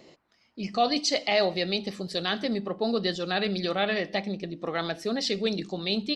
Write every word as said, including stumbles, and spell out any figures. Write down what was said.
Il codice è ovviamente funzionante e mi propongo di aggiornare e migliorare le tecniche di programmazione seguendo i commenti